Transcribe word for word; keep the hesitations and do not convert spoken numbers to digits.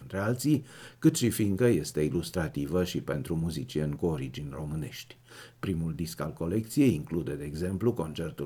Între alții, cât și fiindcă este ilustrativă și pentru muzicieni cu origini românești. Primul disc al colecției include, de exemplu, concertul